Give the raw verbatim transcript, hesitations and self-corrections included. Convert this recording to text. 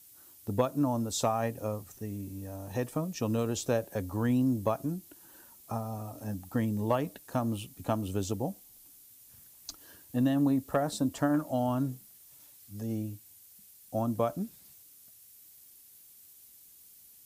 the button on the side of the uh, headphones, you'll notice that a green button uh, and green light comes becomes visible. And then we press and turn on the on button.